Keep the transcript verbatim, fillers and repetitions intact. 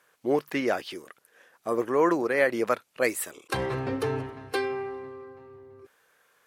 மூர்த்தி ஆகியோர். அவர்களோடு உரையாடியவர் ரைசல்.